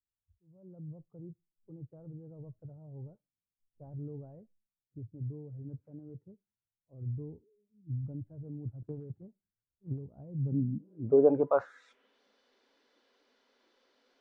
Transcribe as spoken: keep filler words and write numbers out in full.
सुबह लगभग करीब पौने चार बजे का वक्त रहा होगा। चार लोग आए जिसमें दो हेलमेट पहने हुए थे और दो गमछा से मुँह ढके हुए थे। लोग आए, दो जन के पास